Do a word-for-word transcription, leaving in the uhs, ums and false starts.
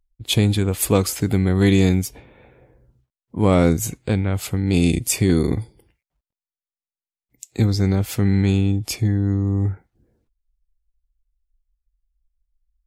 change of the flux through the meridians was enough for me to, it was enough for me to